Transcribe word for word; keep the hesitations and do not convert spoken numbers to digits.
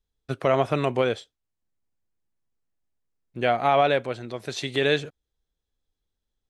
Pues por Amazon no puedes. Ya, ah, vale, pues entonces si quieres,